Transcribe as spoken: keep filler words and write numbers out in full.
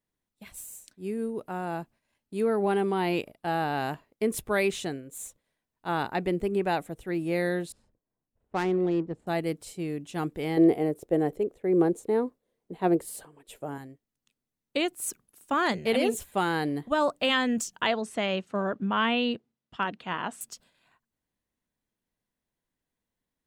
Yes, you uh, you are one of my uh, inspirations. Uh, I've been thinking about it for three years. Finally decided to jump in, and it's been, I think, three months now, and having so much fun. It's fun. It I is mean, fun. Well, and I will say for my podcast,